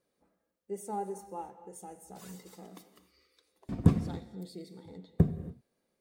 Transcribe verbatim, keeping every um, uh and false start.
This side is flat, this side's starting to curve. So I'm just using my hand.